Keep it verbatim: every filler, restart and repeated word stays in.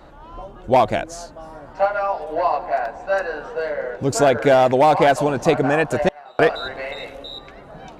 Wildcats. Timeout Wildcats. That is there. Looks like uh, the Wildcats want to take a minute to think about it.